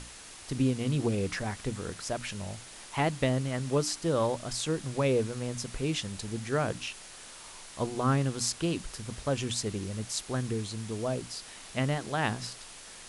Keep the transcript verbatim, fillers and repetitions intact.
To be in any way attractive or exceptional had been and was still a certain way of emancipation to the drudge, a line of escape to the pleasure city and its splendors and delights, and at last,